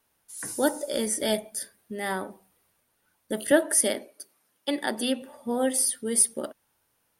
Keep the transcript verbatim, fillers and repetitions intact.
What is it, now? the brook said, in a deep hoarse whisper.